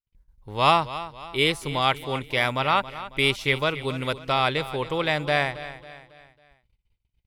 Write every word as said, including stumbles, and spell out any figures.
वाह्! एह् smartphone camera पेशेवर गुणवत्ता आह्‌ले फोटो लैंदा ऐ।